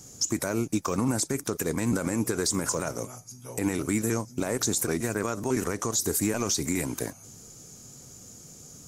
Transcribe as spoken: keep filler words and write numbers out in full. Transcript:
hospital y con un aspecto tremendamente desmejorado. En el vídeo, la ex estrella de Bad Boy Records decía lo siguiente.